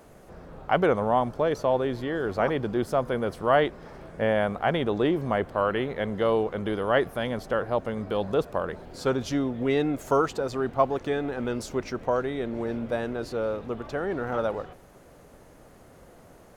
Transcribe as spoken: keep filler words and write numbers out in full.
I've been in the wrong place all these years. I need to do something that's right, and I need to leave my party and go and do the right thing and start helping build this party. So did you win first as a Republican and then switch your party and win then as a Libertarian, or how did that work?